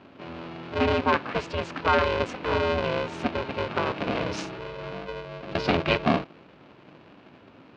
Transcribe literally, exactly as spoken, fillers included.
Many of our Christie's clients are news, celebrity home news. The same people.